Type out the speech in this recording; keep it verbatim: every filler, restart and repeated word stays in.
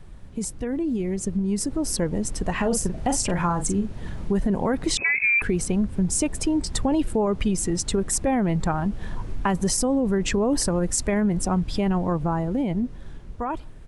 His thirty years of musical service to the House of Esterházy, with an orchestra increasing from sixteen to twenty-four pieces to experiment on, as the solo virtuoso experiments on piano or violin, brought